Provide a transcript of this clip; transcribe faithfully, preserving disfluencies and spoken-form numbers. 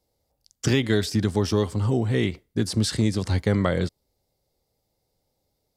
triggers die ervoor zorgen van... oh, hey, dit is misschien iets wat herkenbaar is.